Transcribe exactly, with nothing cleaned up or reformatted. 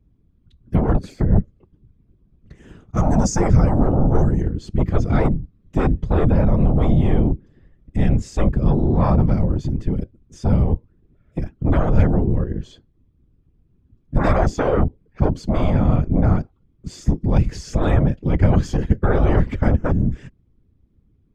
The words for... I'm going to say Hyrule Warriors, because I did play that on the Wii U and sink a lot of hours into it. So, yeah, I'm going with Hyrule Warriors. And that also helps me uh, not, like, slam it like I was earlier, kind of.